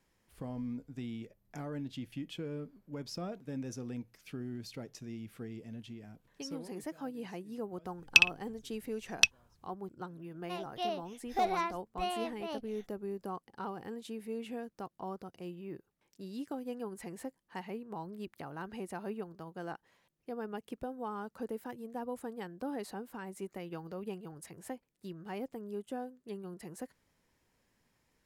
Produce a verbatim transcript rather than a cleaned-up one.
from the Our Energy Future website, then there's a link through straight to the free energy app. 應用程式可以喺呢個活動 Our Energy Future 我們能源未來嘅網址度揾到，網址係 double-u double-u double-u dot our energy future dot org dot a u。 而呢個應用程式係喺網頁瀏覽器就可以用到㗎啦。因為麥傑賓話佢哋發現大部分人都係想快捷地用到應用程式，而唔係一定要將應用程式